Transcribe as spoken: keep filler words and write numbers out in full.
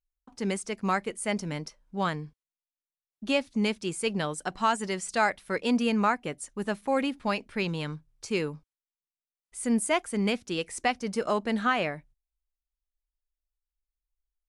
Optimistic market sentiment. one. Gift Nifty signals a positive start for Indian markets with a forty point premium. two. Sensex and Nifty expected to open higher.